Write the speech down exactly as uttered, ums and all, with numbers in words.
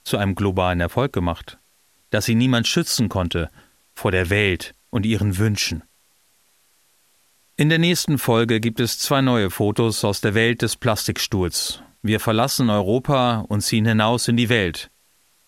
zu einem globalen Erfolg gemacht, dass sie niemand schützen konnte vor der Welt und ihren Wünschen. In der nächsten Folge gibt es zwei neue Fotos aus der Welt des Plastikstuhls. Wir verlassen Europa und ziehen hinaus in die Welt.